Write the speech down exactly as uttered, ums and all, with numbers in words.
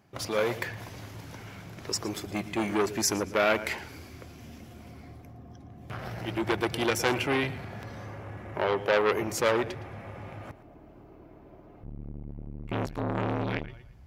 Looks like this comes with the two U S Bs in the back. You do get the keyless entry or power inside.